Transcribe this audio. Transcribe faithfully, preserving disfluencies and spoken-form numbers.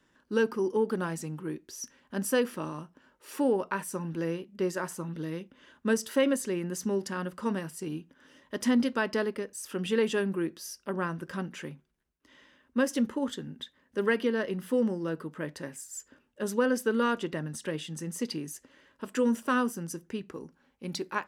local organising groups, and so far, four Assemblées des Assemblées, most famously in the small town of Commercy, attended by delegates from Gilets jaunes groups around the country. Most important, the regular informal local protests, as well as the larger demonstrations in cities, have drawn thousands of people into active